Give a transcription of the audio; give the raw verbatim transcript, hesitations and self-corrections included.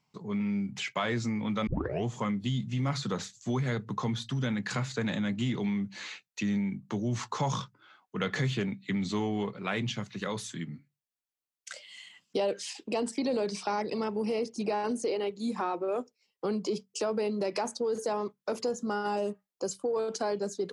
und Speisen und dann aufräumen. Wie, wie machst du das? Woher bekommst du deine Kraft, deine Energie, um den Beruf Koch oder Köchin eben so leidenschaftlich auszuüben? Ja, ganz viele Leute fragen immer, woher ich die ganze Energie habe. Und ich glaube, in der Gastro ist ja öfters mal das Vorurteil, dass wir